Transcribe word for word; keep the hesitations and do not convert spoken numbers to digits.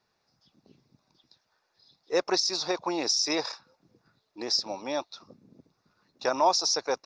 É preciso reconhecer, nesse momento, que a nossa secretária